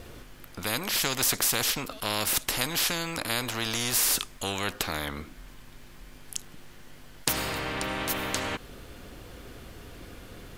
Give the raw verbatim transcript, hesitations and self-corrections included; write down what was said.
Then show the succession of tension and release over time.